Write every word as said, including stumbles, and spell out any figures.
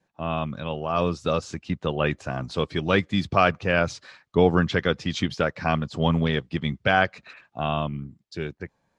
Um, it allows us to keep the lights on. So if you like these podcasts, go over and check out teach hoops dot com. It's one way of giving back um, to, to